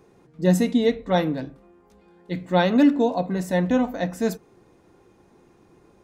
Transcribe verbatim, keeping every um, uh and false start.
जैसे कि एक ट्राइंगल। एक ट्राइंगल को अपने सेंटर ऑफ एक्सेस